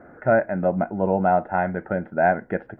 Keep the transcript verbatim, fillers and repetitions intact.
cut and the little amount of time they put into that gets to